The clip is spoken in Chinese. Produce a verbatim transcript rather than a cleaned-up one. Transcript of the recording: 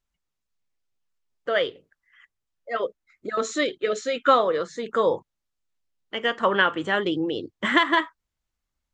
对，有有睡有睡够，有睡够，那个头脑比较灵敏。